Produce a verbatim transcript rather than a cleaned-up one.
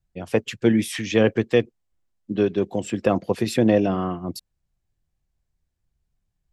Et en fait, tu peux lui suggérer peut-être de, de consulter un professionnel, un, un